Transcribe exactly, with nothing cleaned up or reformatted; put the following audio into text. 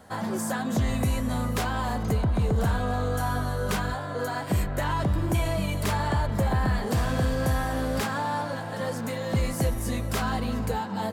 І сам же виноватый. И ла-ла-ла-ла-ла, так мне и надо. Ла-ла-ла-ла-ла, разбили сердце паренька.